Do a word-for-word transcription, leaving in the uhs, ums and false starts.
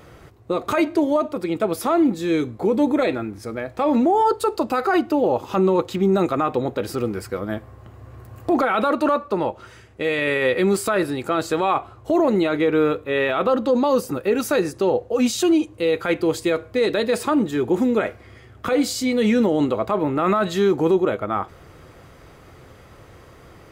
解凍終わった時に多分さんじゅうごどぐらいなんですよね。多分もうちょっと高いと反応が機敏なんかなと思ったりするんですけどね。今回アダルトラットの、えー、エム サイズに関しては、ホロンにあげる、えー、アダルトマウスの エル サイズと一緒に、えー、解凍してやって、だいたいさんじゅうごふんぐらい。開始の湯の温度が多分ななじゅうごどぐらいかな。